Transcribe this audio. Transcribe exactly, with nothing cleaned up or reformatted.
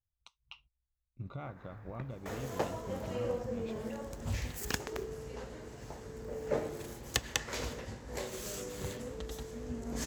nkaaga wagabira ibiri notera amakumi ashatu.